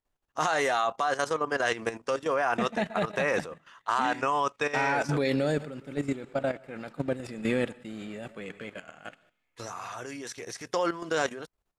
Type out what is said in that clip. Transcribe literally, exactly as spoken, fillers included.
Ay, apa, esa solo me la invento yo, vea, anote, anote eso. Anote Ah, eso. bueno, de pronto le sirve para crear una conversación divertida, puede pegar. Claro, y es que, es que todo el mundo desayuna.